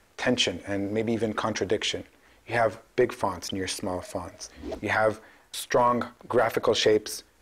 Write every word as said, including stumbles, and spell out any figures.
tension and maybe even contradiction. You have big fonts near small fonts. You have strong graphical shapes